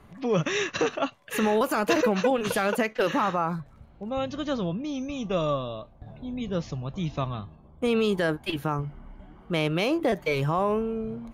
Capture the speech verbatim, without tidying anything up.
怖。什么？我长得太恐怖，你长得才可怕吧？我们玩这个叫什么秘密的秘密的什么地方啊？秘密的地方，美美的地方。